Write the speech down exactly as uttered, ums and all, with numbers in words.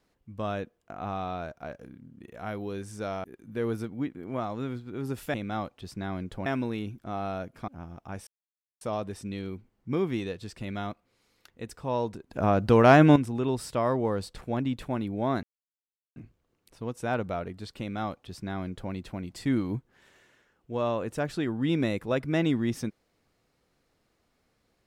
But uh, I, I was uh, there was a we, well, it was it was a came out just now in twenty family. Uh, uh, I saw this new movie that just came out. It's called uh, Doraemon's Little Star Wars twenty twenty-one. So what's that about? It just came out just now in twenty twenty-two. Well, it's actually a remake, like many recent